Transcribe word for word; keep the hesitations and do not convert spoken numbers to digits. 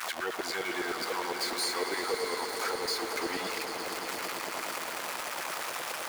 representatives on to Soho, Council three.